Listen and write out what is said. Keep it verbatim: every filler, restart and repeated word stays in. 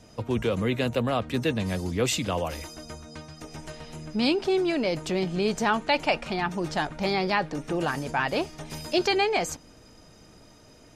အခုအတွက်အမေရိကန်သမ္မတပြင်သစ်နိုင်ငံကိုရောက်ရှိလာပါတယ်။မင်းကင်းမြို့နယ်တွင်လေကြောင်းတိုက်ခိုက်ခံရမှုကြောင့်ဒဏ်ရာရသူတိုးလာနေပါတယ်။အင်တာနက်နဲ့